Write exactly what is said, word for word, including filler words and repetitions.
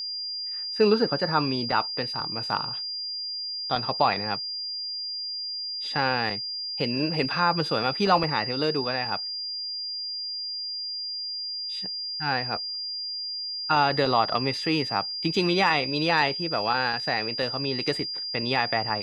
ซึ่งรู้สึกเขาจะทำมีดับเป็นสามภาษาตอนเขาปล่อยนะครับใช่เห็นเห็นภาพมันสวยมากพี่ลองไปหาเทรลเลอร์ดูก็ได้ครับใช่ใช่ครับอ่า The Lord of Mysteries ครับจริงๆมีนิยายมีนิยายที่แบบว่าแสงวินเตอร์เขามีลิขสิทธิ์เป็นนิยายแปลไทย